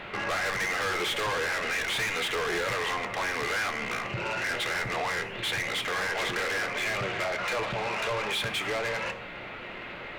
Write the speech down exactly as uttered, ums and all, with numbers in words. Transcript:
I haven't even heard of the story. I haven't even seen the story yet. I was on the plane with them, uh, and so I had no way of seeing the story. I just got in. You handled it by telephone, told you since you got in?